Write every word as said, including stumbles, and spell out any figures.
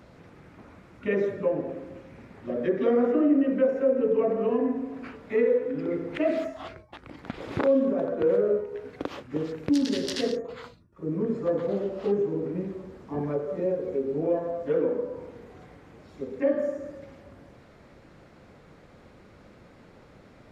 Qu'est-ce donc? La Déclaration universelle des droits de l'homme est le texte fondateur de tous les textes que nous avons aujourd'hui en matière de droits de l'homme. Ce texte